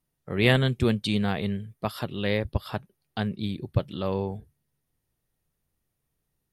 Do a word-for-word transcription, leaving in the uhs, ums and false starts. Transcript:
Rian an ṭuan ṭi nain pakhat le pakhat an i upat lo.